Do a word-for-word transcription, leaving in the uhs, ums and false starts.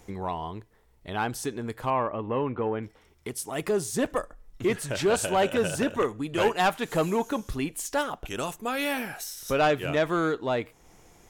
wrong, and I'm sitting in the car alone going, it's like a zipper. It's just like a zipper. We don't have to come to a complete stop. Get off my ass. But I've yeah. never, like,